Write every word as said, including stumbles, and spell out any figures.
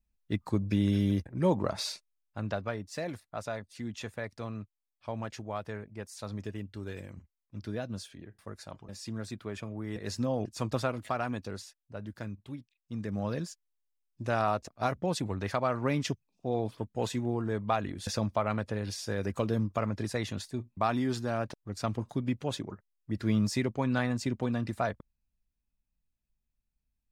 it could be low grass. And that by itself has a huge effect on how much water gets transmitted into the into the atmosphere, for example. A similar situation with snow. Sometimes are parameters that you can tweak in the models that are possible. They have a range of, of possible uh, values. Some parameters, uh, they call them parameterizations too. Values that, for example, could be possible between zero point nine and zero point nine five.